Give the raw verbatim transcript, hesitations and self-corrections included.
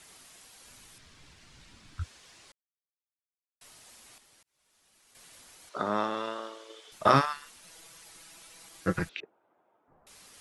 ああ、ああ、なんだっけ。